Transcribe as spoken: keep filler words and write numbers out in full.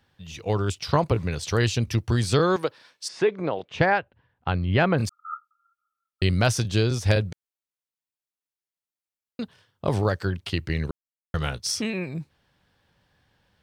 orders Trump administration to preserve Signal chat on Yemen. The messages had been of record-keeping requirements. Hmm.